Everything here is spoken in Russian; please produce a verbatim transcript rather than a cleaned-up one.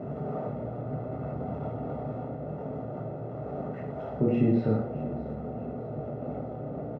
учиться.